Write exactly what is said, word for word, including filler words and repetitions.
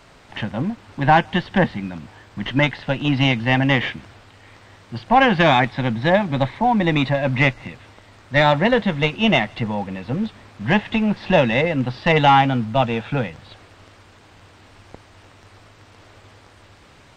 to them without dispersing them, which makes for easy examination. The sporozoites are observed with a four millimeter objective. They are relatively inactive organisms, drifting slowly in the saline and body fluids.